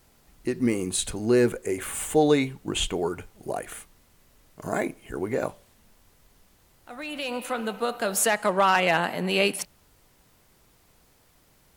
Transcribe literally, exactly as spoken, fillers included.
it means to live a fully restored life. All right, here we go. A reading from the book of Zechariah in the eighth